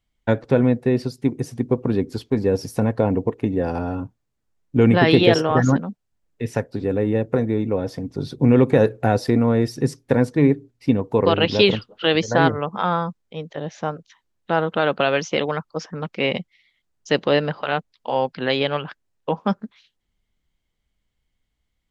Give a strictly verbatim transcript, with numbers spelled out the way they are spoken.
Actualmente esos, ti- este tipo de proyectos pues ya se están acabando porque ya lo único La que hay que I A hacer lo ya hace, no, ¿no? exacto, ya la I A aprendió y lo hace. Entonces uno lo que ha- hace no es, es transcribir, sino corregir la Corregir, transcripción de la I A. revisarlo. Ah, interesante. Claro, claro, para ver si hay algunas cosas en las que se puede mejorar o que la I A no las coja.